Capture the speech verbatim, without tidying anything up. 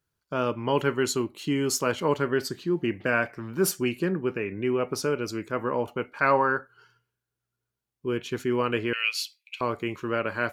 Uh, Multiversal Q slash Ultiversal Q will be back this weekend with a new episode as we cover Ultimate Power, which if you want to hear us talking for about a half